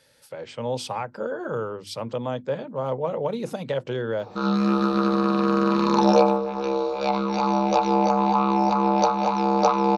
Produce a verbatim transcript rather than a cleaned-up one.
professional soccer or something like that? Wha what what do you think after, uh